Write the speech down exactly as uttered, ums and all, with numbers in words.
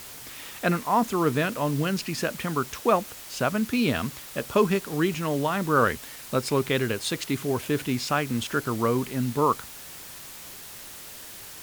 And an author event on Wednesday, September twelfth, seven p.m. at Pohick Regional Library. That's located at sixty-four fifty Seiden Stricker Road in Burke.